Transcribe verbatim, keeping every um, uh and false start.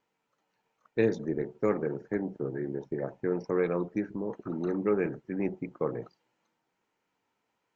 Es director del Centro de Investigación sobre el Autismo y miembro del Trinity College.